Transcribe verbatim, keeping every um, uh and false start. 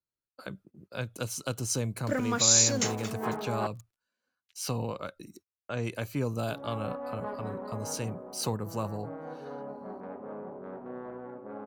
I'm at that's at the same company, but I am getting a different job. So I I, I feel that on a, on a on a on the same sort of level.